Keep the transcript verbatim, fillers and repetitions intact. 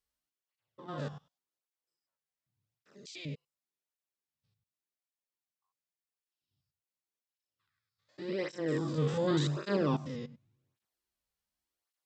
어. 그치. 그게 제일 좋은 소재인 것 같아.